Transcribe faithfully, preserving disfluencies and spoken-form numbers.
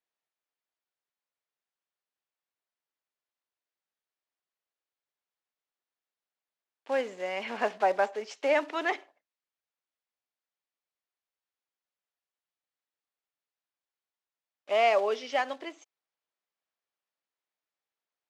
Pois é, vai bastante tempo, né. É, hoje já não preci